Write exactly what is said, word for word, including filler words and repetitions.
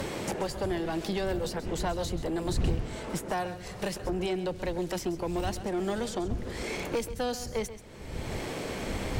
puesto en el banquillo de los acusados y tenemos que estar respondiendo preguntas incómodas, pero no lo son. Estos... Est